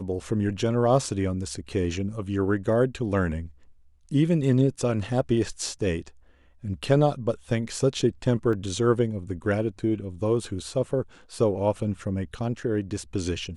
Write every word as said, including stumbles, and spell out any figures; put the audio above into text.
from your generosity on this occasion of your regard to learning, even in its unhappiest state, and cannot but think such a temper deserving of the gratitude of those who suffer so often from a contrary disposition.